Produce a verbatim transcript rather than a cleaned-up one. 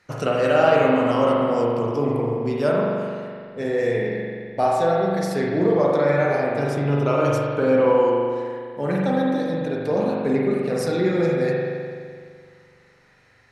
traer a Iron Man ahora como Doctor Doom, como un villano, eh, va a ser algo que seguro va a traer a la gente al cine otra vez, pero honestamente, entre todas las películas que han salido desde